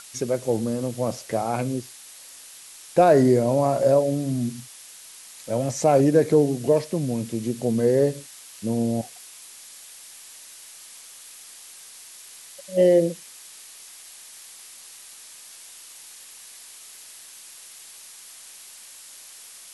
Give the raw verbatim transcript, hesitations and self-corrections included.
você vai comendo com as carnes. Tá aí, é uma, é um, é uma saída que eu gosto muito de comer. No, é,